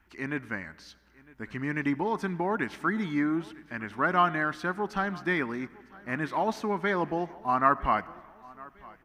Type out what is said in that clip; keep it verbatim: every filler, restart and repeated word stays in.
in advance. The Community Bulletin Board is free to use and is read on air several times daily and is also available on our podcast.